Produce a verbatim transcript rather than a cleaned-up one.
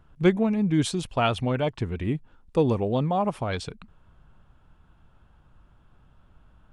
Big one induces plasmoid activity, the little one modifies it.